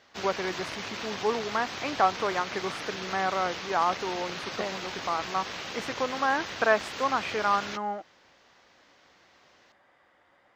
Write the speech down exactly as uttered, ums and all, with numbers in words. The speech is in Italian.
te le gestisci tu il volume e intanto hai anche lo streamer girato in sottofondo che parla. E secondo me presto nasceranno